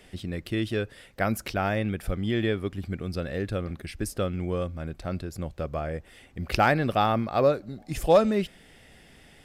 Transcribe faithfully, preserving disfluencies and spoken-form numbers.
in der Kirche, ganz klein, mit Familie, wirklich mit unseren Eltern und Geschwistern nur. Meine Tante ist noch dabei, im kleinen Rahmen, aber ich freue mich.